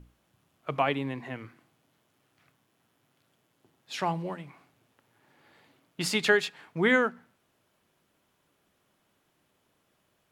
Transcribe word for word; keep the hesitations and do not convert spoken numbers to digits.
abiding in him. Strong warning. You see, church, we're